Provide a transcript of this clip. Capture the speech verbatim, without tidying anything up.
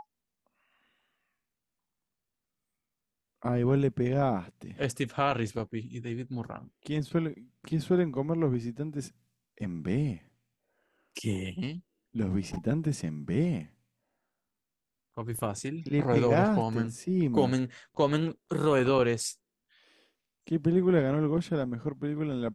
Ahí vos le pegaste. Steve Harris, papi, y David Moran. ¿Quién suele, ¿qué suelen comer los visitantes en B? ¿Qué? Los visitantes en B. Papi, fácil. Le roedores pegaste comen. encima. Comen, comen roedores. ¿Qué película ganó el Goya la mejor película en la